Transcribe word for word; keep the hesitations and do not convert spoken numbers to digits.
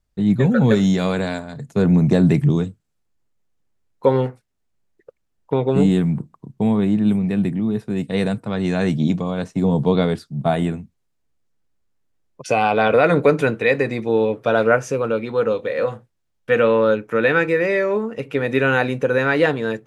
¿Y cómo Entonces, veis ahora esto del Mundial de Clubes? ¿cómo? ¿Cómo, ¿Y cómo? el- cómo veis el Mundial de Clubes, eso de que haya tanta variedad de equipos, ahora así como Boca versus Bayern? O sea, la verdad lo encuentro entrete, tipo, para hablarse con los equipos europeos. Pero el problema que veo es que metieron al Inter de Miami, donde